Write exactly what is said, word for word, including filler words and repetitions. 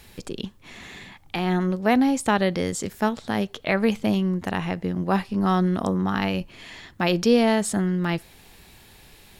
And when I started this, it felt like everything that I have been working on, all my my ideas and my